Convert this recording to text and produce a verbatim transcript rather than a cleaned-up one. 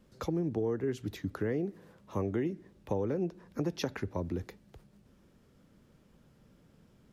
common borders with Ukraine, Hungary, Poland and the Czech Republic.